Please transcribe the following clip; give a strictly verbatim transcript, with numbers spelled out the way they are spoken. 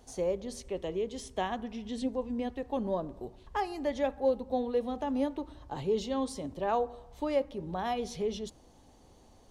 sede Secretaria de Estado de Desenvolvimento Econômico. Ainda de acordo com o levantamento, a região central foi a que mais registrou